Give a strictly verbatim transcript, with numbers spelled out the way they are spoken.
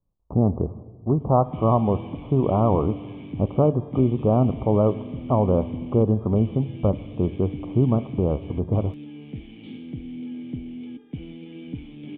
Kansas. We talked for almost two hours. I tried to squeeze it down to pull out all the good information, but there's just too much there, so we gotta